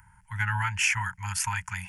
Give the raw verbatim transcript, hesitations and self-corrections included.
We're gonna run short, most likely.